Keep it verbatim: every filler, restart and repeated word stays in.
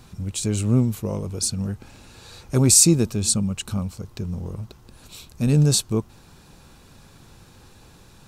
in which there's room for all of us, and we're and we see that there's so much conflict in the world. And in this book,